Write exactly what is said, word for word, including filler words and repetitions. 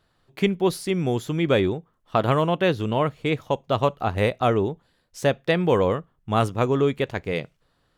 দক্ষিণ-পশ্চিম মৌচুমী বায়ু সাধাৰণতে জুনৰ শেষ সপ্তাহত আহে আৰু ছেপ্টেম্বৰৰ মাজভাগলৈকে থাকে।